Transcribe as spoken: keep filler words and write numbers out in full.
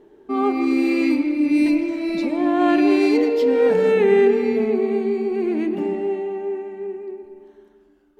Germine, germine,